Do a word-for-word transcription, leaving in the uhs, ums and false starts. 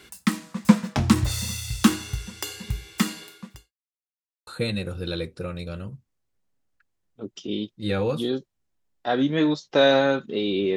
Géneros de la electrónica, ¿no? Ok. ¿Y a vos? Yo, a mí me gusta eh,